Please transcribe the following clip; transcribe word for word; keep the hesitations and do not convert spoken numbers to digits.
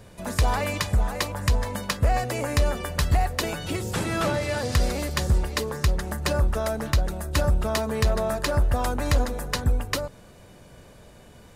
Side, side, baby, yo, let me kiss you on your lips. Don't call me, don't call me, I'm a, don't call me, I'm